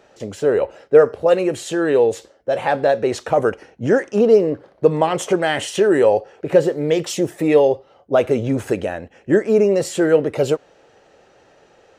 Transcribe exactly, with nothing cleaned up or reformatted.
cereal. There are plenty of cereals that have that base covered. You're eating the Monster Mash cereal because it makes you feel like a youth again. You're eating this cereal because it